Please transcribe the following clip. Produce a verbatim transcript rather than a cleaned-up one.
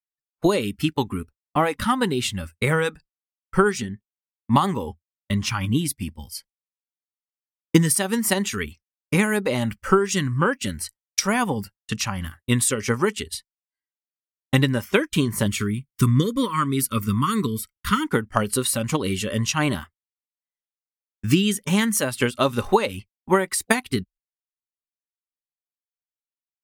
Hui people group are a combination of Arab, Persian, Mongol, and Chinese peoples. In the seventh century, Arab and Persian merchants traveled to China in search of riches. And in the thirteenth century, the mobile armies of the Mongols conquered parts of Central Asia and China. These ancestors of the Hui were expected